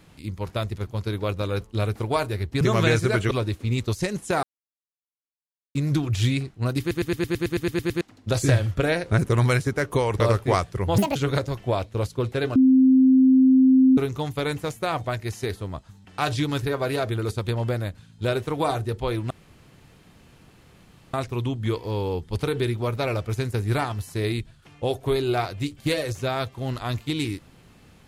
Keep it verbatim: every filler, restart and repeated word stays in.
importanti per quanto riguarda la, la retroguardia, che Pirlo l'ha definito senza indugi una difesa da sì. sempre. Non ve ne siete accorti da quattro. Ma ho giocato a quattro, ascolteremo in conferenza stampa, anche se insomma a geometria variabile, lo sappiamo bene, la retroguardia. Poi un altro dubbio oh, potrebbe riguardare la presenza di Ramsey o quella di Chiesa, con anche lì